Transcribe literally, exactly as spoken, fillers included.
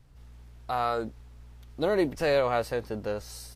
Uh, Nerdy Potato has hinted this